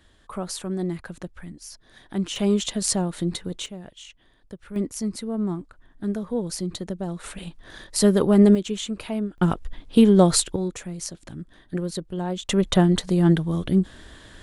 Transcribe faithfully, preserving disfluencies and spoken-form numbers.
cross from the neck of the prince, and changed herself into a church, the prince into a monk, and the horse into the belfry, so that when the magician came up, he lost all trace of them, and was obliged to return to the underworld.